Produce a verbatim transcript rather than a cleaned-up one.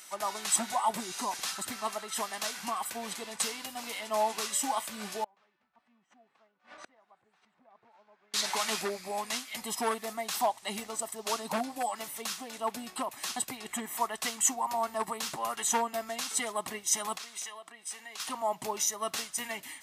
I know into what I wake up. I speak my verdict on and make my fools getting jaded and I'm getting all raised. So I feel what I feel so faint. Still my bitches we are put on the rain. I'm gonna go warning and destroy them, mate. Fuck the healers of the warning. Who warning fade raid? I wake up. I speak the truth for the team. So I'm on the way, but it's on the main. Celebrate, celebrate, celebrate tonight. Come on boys, celebrate tonight.